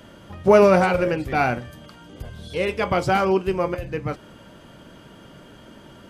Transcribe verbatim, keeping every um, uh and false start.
puedo dejar de mentar. El que ha pasado últimamente, el pasado